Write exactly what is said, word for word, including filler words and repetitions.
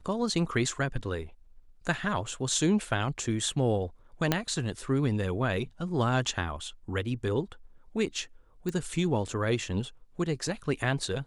Goals increased rapidly. The house was soon found too small when accident threw in their way a large house, ready built, which, with a few alterations, would exactly answer